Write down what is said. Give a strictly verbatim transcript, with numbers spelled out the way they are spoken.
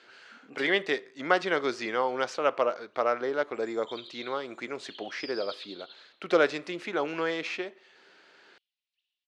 Praticamente immagina così, no? Una strada para- parallela con la riga continua in cui non si può uscire dalla fila. Tutta la gente in fila, uno esce,